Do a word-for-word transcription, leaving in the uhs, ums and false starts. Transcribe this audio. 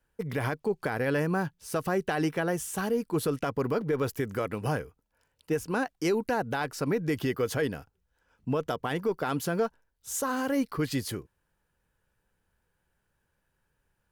ग्राहकको कार्यालयमा सफाई तालिकालाई साह्रै कुशलतापूर्वक व्यवस्थित गर्नुभयो, त्यसमा एउटा दाग समेत देखिएको छैन। म तपाईँको कामसँग साह्रै खुसी छु।